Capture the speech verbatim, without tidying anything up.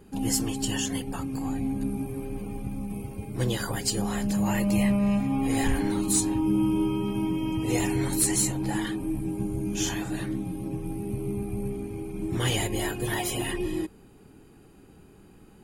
безмятежный покой. Мне хватило отваги вернуться, вернуться сюда живым. Моя биография